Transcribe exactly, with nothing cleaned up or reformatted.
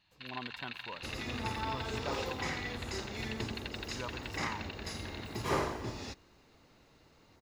one on the tenth floor. You have a design.